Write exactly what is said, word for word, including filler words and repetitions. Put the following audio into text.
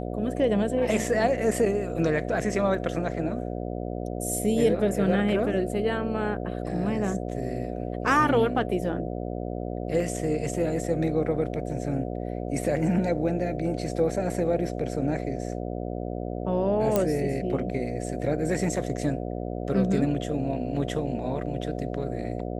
¿Cómo es que se llama ese? Es, es, es, así se llama el personaje, ¿no? Sí, el, el personaje, el pero él se llama... ¿Cómo era? Este, ah, Robert Pattinson. Ese, ese, ese amigo Robert Pattinson. Y sale en una buena bien chistosa, hace varios personajes. Oh, hace, sí, sí. Porque se trata, es de ciencia ficción, pero uh-huh. tiene mucho humor, mucho humor, mucho tipo de...